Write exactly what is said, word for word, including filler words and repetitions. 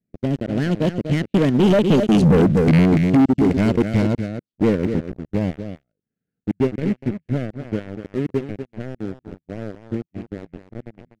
that allows us to capture and relocate these birds to more suitable habitats where they can thrive. The donation comes while urban encounters with wild creatures are becoming